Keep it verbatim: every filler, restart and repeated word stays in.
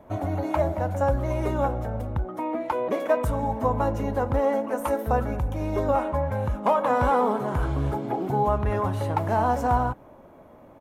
Niliyekataliwa, nikatupwa majina mengi yasifanikiwa. Ona ona, Mungu amewashangaza.